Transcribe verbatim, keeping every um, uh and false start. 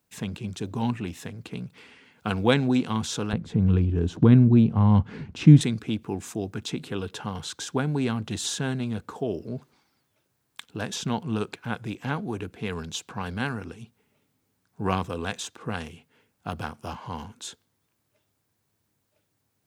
thinking to godly thinking. And when we are selecting leaders, when we are choosing people for particular tasks, when we are discerning a call, let's not look at the outward appearance primarily. Rather, let's pray about the heart.